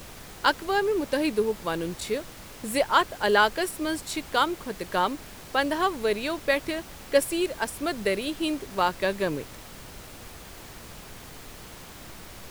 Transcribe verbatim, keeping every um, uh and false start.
اقوام متحدہُک ونُن چھُ زِ اتھ علاقس منٛز چھِ کم کھوتہٕ کم پنداہَو ؤرۍیَو پٮ۪ٹھٕ کثیر عصمت دری ہٕنٛدۍ واقعہٕ گٔمٕتۍ۔